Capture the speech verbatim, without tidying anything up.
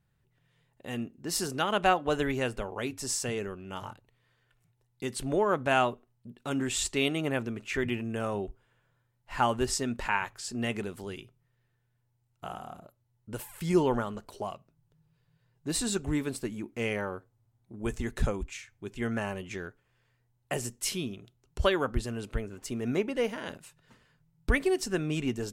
And this is not about whether he has the right to say it or not. It's more about understanding and have the maturity to know how this impacts negatively uh, the feel around the club. This is a grievance that you air with your coach, with your manager, as a team. Player representatives bring to the team, and maybe they have. Bringing it to the media does